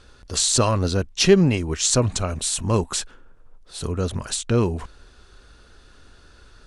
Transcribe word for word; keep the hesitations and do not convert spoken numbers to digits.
The sun is a chimney which sometimes smokes. So does my stove.